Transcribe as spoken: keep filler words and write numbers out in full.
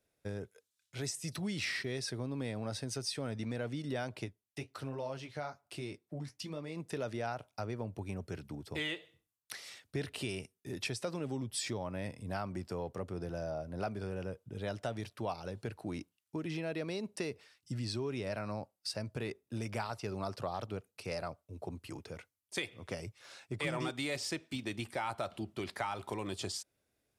eh, restituisce, secondo me, una sensazione di meraviglia anche tecnologica che ultimamente la V R aveva un pochino perduto. E perché eh, c'è stata un'evoluzione in ambito proprio della, nell'ambito della realtà virtuale, per cui originariamente i visori erano sempre legati ad un altro hardware che era un computer. Sì, ok. E quindi era una D S P dedicata a tutto il calcolo necessario